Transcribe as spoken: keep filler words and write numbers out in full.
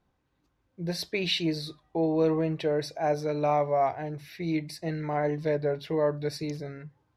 The species overwinters as a larva and feeds in mild weather throughout the season.